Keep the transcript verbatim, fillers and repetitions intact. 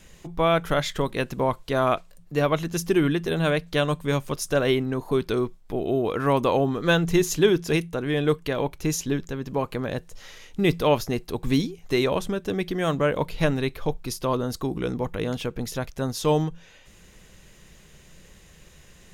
Trash Talk är tillbaka. Det har varit lite struligt i den här veckan och vi har fått ställa in och skjuta upp och, och råda om. Men till slut så hittade vi en lucka och till slut är vi tillbaka med ett nytt avsnitt. Och vi, det är jag som heter Micke Mjörnberg och Henrik Hockeystaden Skoglund borta i Jönköpingstrakten som